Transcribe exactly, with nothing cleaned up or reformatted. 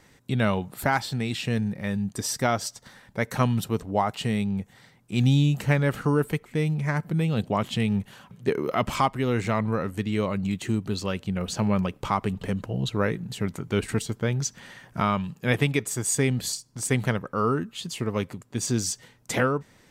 you know, fascination and disgust that comes with watching any kind of horrific thing happening. Like watching a popular genre of video on YouTube is like, you know, someone like popping pimples, right? Sort of those sorts of things. Um, and I think it's the same, the same kind of urge. It's sort of like, this is terrible.